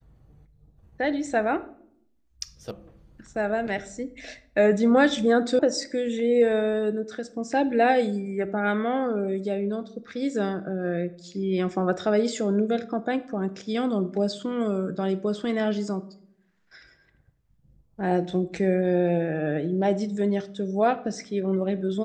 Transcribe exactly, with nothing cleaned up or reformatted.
Salut, ça va? Ça... Ça va, merci. Euh, dis-moi, je viens te parce que j'ai euh, notre responsable là. Il, apparemment, euh, il y a une entreprise euh, qui, enfin, on va travailler sur une nouvelle campagne pour un client dans le boisson, euh, dans les boissons énergisantes. Voilà, donc euh, il m'a dit de venir te voir parce qu'on aurait besoin